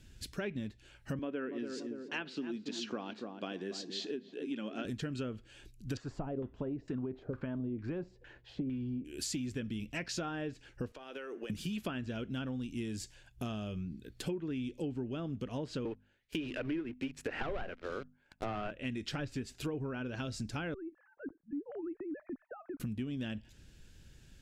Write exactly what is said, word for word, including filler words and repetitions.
is pregnant. Her mother, mother is, is absolutely distraught, distraught by this. By this. She, you know, uh, in terms of the societal place in which her family exists, she sees them being excised. Her father, when he finds out, not only is um, totally overwhelmed, but also he immediately beats the hell out of her, uh, and it tries to throw her out of the house entirely. The only thing that can stop him from doing that